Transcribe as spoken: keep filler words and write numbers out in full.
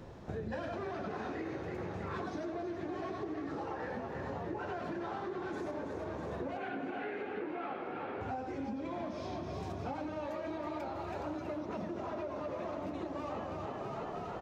لا قوة عليك عرش الملك الوطن من خائف ولا في الأرض مسرف ولا في الدماء. هذه الجيوش أنا وأنا أن تنتفض على القرارات الكبار.